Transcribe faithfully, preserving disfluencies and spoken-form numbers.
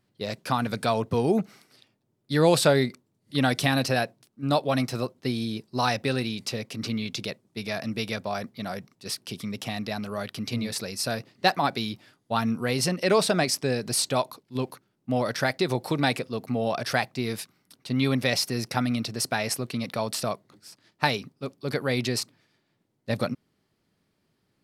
yeah, kind of a gold bull. You're also, you know, counter to that, not wanting to the, the liability to continue to get bigger and bigger by, you know, just kicking the can down the road continuously. So that might be one reason. It also makes the the stock look more attractive, or could make it look more attractive to new investors coming into the space, looking at gold stocks. Hey, look look at Regis. They've got